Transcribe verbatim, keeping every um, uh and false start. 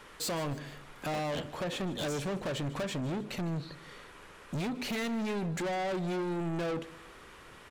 song. Uh, question, uh, there's one question. Question, you can, you can you draw, you note